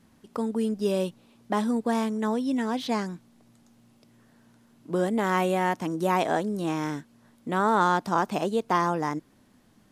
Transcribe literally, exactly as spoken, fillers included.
Con Quyên về, bà Hương Quang nói với nó rằng: Bữa nay thằng Giai ở nhà, nó thỏ thẻ với tao là